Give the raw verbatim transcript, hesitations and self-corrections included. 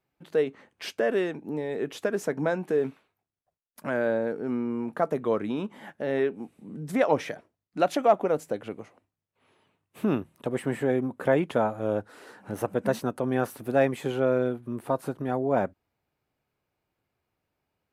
tutaj cztery, cztery segmenty kategorii, dwie osie. Dlaczego akurat te, Grzegorz? Hmm, to byśmy się Kraicza e, zapytać, natomiast wydaje mi się, że facet miał łeb.